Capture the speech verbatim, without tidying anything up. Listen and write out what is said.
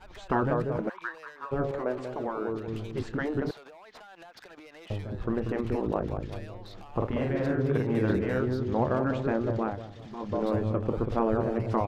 started, the regulators commence to work, it screens the so the only time that's going to be an issue from its input light. But the animator could neither hear nor understand the black noise of the propeller and exhaust.